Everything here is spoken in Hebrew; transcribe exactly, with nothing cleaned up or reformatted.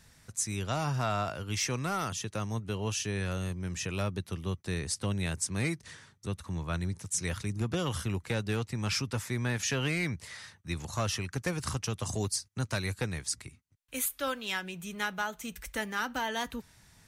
הצעירה הראשונה שתעמוד בראש הממשלה בתולדות אסטוניה העצמאית. זאת כמובן אם היא תצליח להתגבר על חילוקי הדעות עם השותפים האפשריים. דיווחה של כתבת חדשות החוץ נטליה קנבסקי. אסטוניה, מדינה בלטית קטנה בעלת